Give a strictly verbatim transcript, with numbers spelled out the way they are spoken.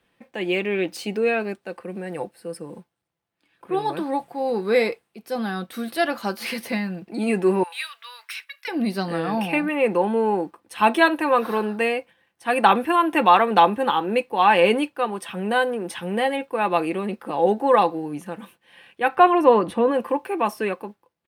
얘를 지도해야겠다 그런 면이 없어서 그런 것도 그렇고 왜 있잖아요. 둘째를 가지게 된 이유도 이유도 케빈 때문이잖아요. 네, 케빈이 너무 자기한테만 그런데 자기 남편한테 말하면 남편 안 믿고 아 애니까 뭐 장난임 장난일 거야 막 이러니까 억울하고 이 사람. 약간 그래서 저는 그렇게 봤어요. 약간